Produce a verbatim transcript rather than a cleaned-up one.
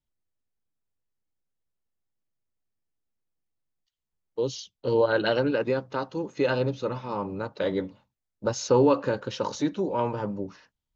بص، هو الاغاني القديمه بتاعته في اغاني بصراحه منها بتعجبني، بس هو ك... كشخصيته انا ما بحبوش.